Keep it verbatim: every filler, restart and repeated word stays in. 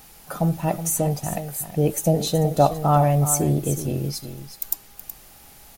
Compact syntax, the extension .rnc is used.